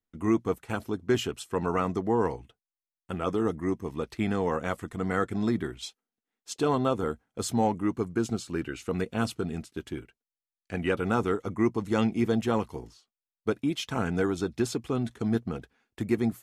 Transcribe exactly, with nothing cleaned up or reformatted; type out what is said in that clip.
a group of Catholic bishops from around the world, another a group of Latino or African American leaders, still another a small group of business leaders from the Aspen Institute, and yet another a group of young evangelicals. But each time there is a disciplined commitment to giving